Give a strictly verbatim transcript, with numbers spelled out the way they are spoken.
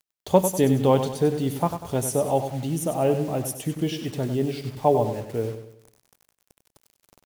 Trotzdem deutete die Fachpresse auch diese Alben als typisch italienischen Power Metal.